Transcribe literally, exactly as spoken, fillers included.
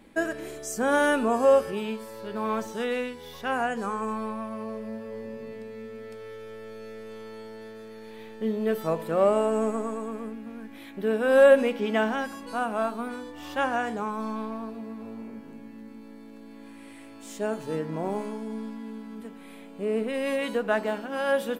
Saint-Maurice dans ses chalands. neuf octobre de Mekinac par un chaland, chargé de monde et de bagages